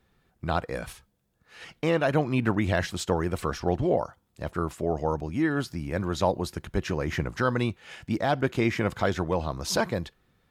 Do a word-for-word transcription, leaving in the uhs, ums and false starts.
not if. And I don't need to rehash the story of the First World War. After four horrible years, the end result was the capitulation of Germany, the abdication of Kaiser Wilhelm the Second,